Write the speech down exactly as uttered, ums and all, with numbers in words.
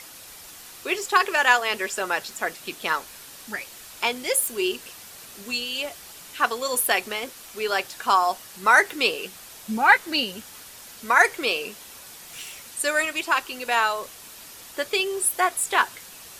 We just talk about Outlander so much, it's hard to keep count. Right. And this week, we have a little segment we like to call Mark Me. Mark Me. Mark Me. So we're going to be talking about the things that stuck.